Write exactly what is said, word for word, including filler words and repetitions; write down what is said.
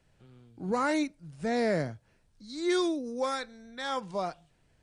Mm. Right there. You were never